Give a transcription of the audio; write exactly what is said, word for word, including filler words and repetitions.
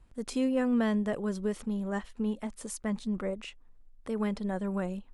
The two young men that was with me left me at Suspension Bridge. They went another way.